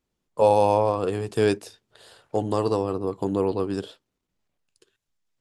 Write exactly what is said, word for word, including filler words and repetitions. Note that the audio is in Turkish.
Aa, evet evet. Onlar da vardı, bak onlar olabilir.